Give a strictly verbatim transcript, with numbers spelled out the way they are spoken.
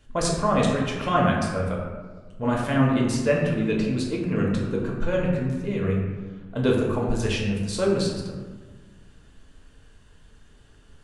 My surprise reached a climax, however, when I found incidentally that he was ignorant of the Copernican theory and of the composition of the solar system.